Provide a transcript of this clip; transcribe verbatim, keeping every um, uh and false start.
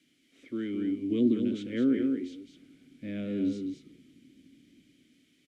through wilderness areas as